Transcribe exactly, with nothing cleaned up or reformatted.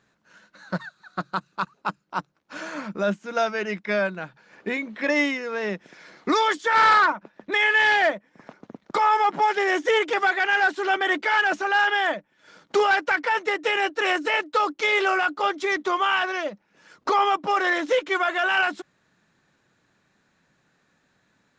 La Sudamericana. Increíble. ¡Lucha! ¡Nene! ¿Cómo puedes decir que va a ganar la Sudamericana, Salame? Tu atacante tiene trescientos kilos, la concha de tu madre. ¿Cómo puedes decir que va a ganar la Sudamericana?